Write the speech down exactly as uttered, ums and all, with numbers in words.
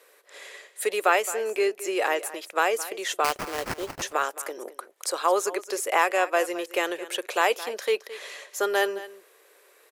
Für die Weißen gilt sie als nicht weiß, für die Schwarzen als nicht schwarz genug. Zu Hause gibt es Ärger, weil sie nicht gerne hübsche Kleidchen trägt, sondern